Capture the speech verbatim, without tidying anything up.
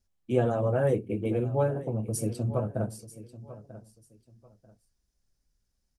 y a la hora de que llegue el juego, como que se echan para atrás.